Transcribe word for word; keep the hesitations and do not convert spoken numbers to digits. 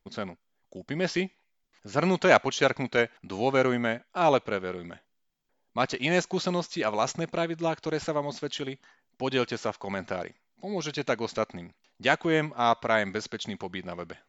cenu. Kúpime si? Zhrnuté a počiarknuté, dôverujme, ale preverujme. Máte iné skúsenosti a vlastné pravidlá, ktoré sa vám osvedčili? Podielte sa v komentári. Pomôžete tak ostatným. Ďakujem a prajem bezpečný pobyt na webe.